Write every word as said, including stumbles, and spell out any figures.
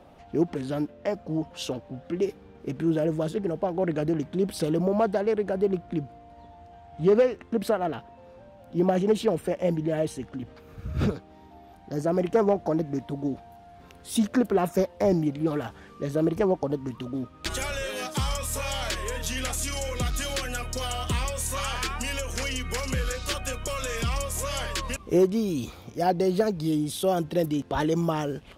Je vous présente un coup, son couplet. Et puis vous allez voir ceux qui n'ont pas encore regardé le clip. C'est le moment d'aller regarder le clip. Je vais clip ça là là. Imaginez si on fait un milliard avec ce clip. Les Américains vont connaître le Togo. Si le clip là fait un million là, les Américains vont connaître le Togo. Et dit, il y a des gens qui sont en train de parler mal